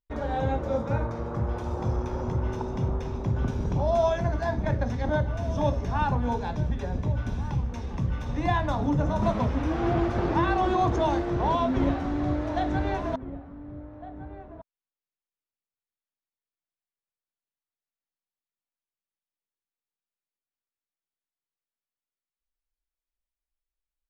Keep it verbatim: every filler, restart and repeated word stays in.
Ó, jönnek az em kettesek ebből. Zsolti, három jogát, figyelj! Diana, húzd az ablakot! Három jó csaj! Ha, milyen? Lecserélted!